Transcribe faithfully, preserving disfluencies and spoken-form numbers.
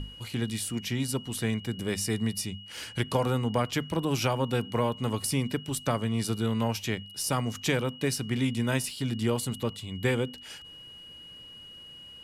хиляди случаи за последните две седмици. Рекорден обаче продължава да е броят на ваксините, поставени за денонощие. Само вчера те са били единайсет хиляди осемстотин и девет,